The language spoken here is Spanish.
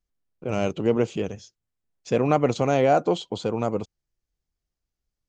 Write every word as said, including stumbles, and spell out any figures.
Bueno, a ver, ¿tú qué prefieres? ¿Ser una persona de gatos o ser una persona?